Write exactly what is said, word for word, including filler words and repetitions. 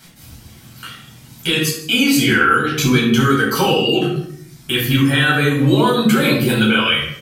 It's easier to endure the cold if you have a warm drink in the belly.